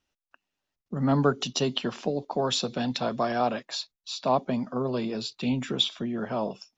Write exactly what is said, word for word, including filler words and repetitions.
Remember to take your full course of antibiotics; stopping early is dangerous for your health.